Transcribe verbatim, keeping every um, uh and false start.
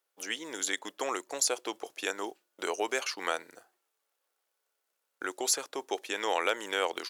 Aujourd'hui, nous écoutons le concerto pour piano de Robert Schumann. Le concerto pour piano en la mineur de